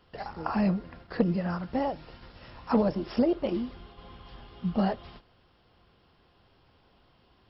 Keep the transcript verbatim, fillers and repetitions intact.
I couldn't get out of bed. I wasn't sleeping, but